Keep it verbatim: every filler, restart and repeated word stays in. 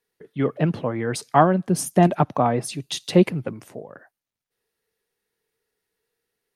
your employers aren't the stand-up guys you'd taken them for.